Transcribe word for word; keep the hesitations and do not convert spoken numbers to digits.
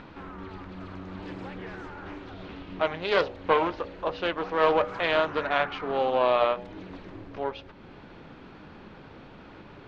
I mean, he has both a saber throw and an actual uh, force